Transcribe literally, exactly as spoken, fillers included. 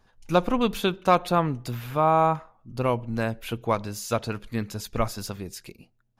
Dla próby przytaczam dwa drobne przykłady zaczerpnięte z prasy sowieckiej.